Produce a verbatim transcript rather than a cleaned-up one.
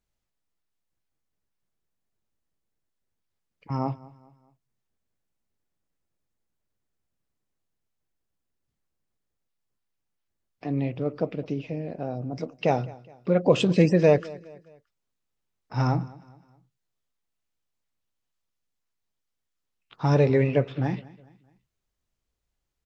हाँ। नेटवर्क का प्रतीक है, अ, मतलब क्या? पूरा क्वेश्चन सही से। हाँ। हाँ, रेलिवेंट सुना है।